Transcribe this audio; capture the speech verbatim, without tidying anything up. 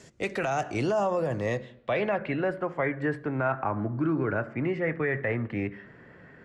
ఇక్కడ ఇలా అవగానే పైన కిల్లర్స్తో ఫైట్ చేస్తున్న ఆ ముగ్గురు కూడా ఫినిష్ అయిపోయే టైంకి